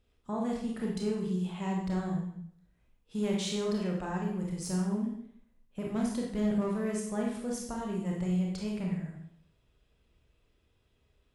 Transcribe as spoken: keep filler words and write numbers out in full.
All that he could do he had done. He had shielded her body with his own. It must have been over his lifeless body that they had taken her.